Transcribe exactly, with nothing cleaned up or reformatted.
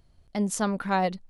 And some cried,